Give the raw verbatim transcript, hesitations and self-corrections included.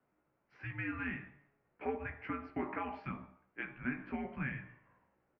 Simei Lane Public Transport Council in Lintorp Lane.